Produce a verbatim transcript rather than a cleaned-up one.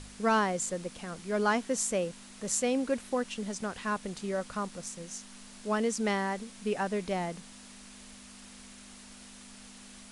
"Rise," said the Count, "your life is safe. The same good fortune has not happened to your accomplices. One is mad, the other dead."